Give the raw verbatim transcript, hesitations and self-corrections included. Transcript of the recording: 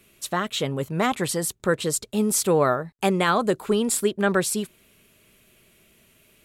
Satisfaction with mattresses purchased in-store. And now the Queen Sleep Number C